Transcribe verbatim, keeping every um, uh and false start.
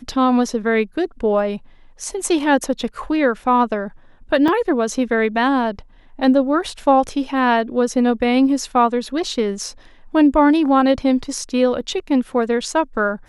Tom was a very good boy, since he had such a queer father, but neither was he very bad, and the worst fault he had was in obeying his father's wishes, when Barney wanted him to steal a chicken for their supper,